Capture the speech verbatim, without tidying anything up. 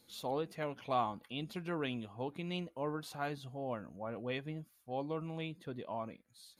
Solitary clown entered the ring hooking an oversized horn while waving forlornly to the audience.